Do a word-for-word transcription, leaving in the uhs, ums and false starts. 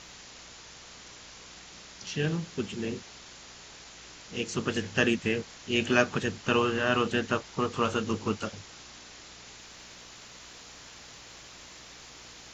चलो कुछ नहीं। एक सौ पचहत्तर ही थे। एक लाख पचहत्तर हजार होते तब को थोड़ा सा दुख होता।